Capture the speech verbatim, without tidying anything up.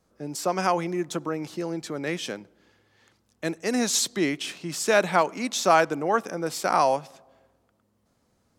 And somehow he needed to bring healing to a nation. And in his speech, he said how each side, the north and the south,